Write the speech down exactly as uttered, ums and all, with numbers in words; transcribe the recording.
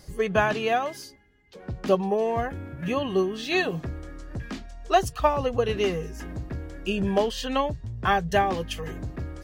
everybody else, the more you'll lose you. Let's call it what it is. Emotional idolatry.